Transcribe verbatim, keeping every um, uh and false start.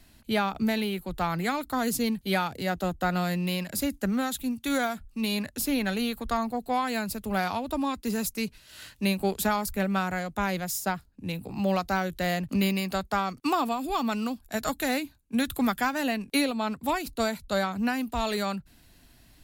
ja me liikutaan jalkaisin ja, ja tota noin, niin sitten myöskin työ, niin siinä liikutaan koko ajan. Se tulee automaattisesti niin kuin se askelmäärä jo päivässä niin kuin mulla täyteen. Niin, niin tota, mä oon vaan huomannut, että okei, nyt kun mä kävelen ilman vaihtoehtoja näin paljon,